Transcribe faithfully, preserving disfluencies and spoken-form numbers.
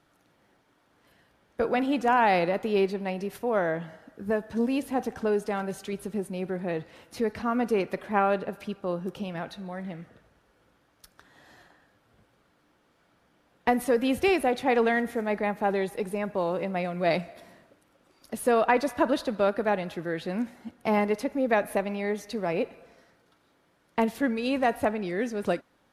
But when he died at the age of ninety-four, the police had to close down the streets of his neighborhood to accommodate the crowd of people who came out to mourn him. And so these days, I try to learn from my grandfather's example in my own way. So I just published a book about introversion, and it took me about seven years to write. And for me, that seven years was like